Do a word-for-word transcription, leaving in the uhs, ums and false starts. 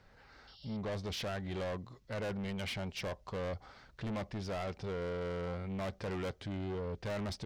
gazdaságilag eredményesen csak klimatizált, nagy területű termesztő